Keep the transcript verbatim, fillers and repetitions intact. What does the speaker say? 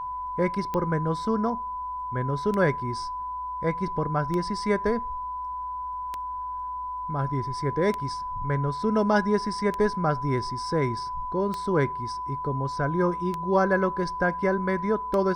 X por menos uno, menos uno x. X por más diecisiete, más diecisiete x. Menos uno más diecisiete es más dieciséis, con su x. Y como salió igual a lo que está aquí al medio, todo